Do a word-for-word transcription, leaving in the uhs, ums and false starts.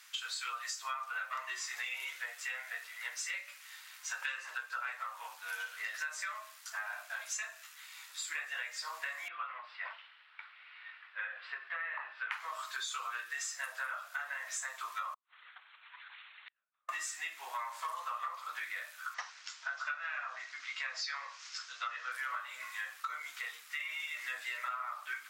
sur l'histoire de la bande dessinée vingtième vingt et unième siècle. Sa thèse de doctorat est en cours de réalisation à Paris sept, sous la direction d'Annie Renonciat. Euh, cette thèse porte sur le dessinateur Alain Saint-Augan, dessiné pour enfants dans l'entre-deux-guerres. À travers les publications dans les revues en ligne Comicalité, neuvième art deux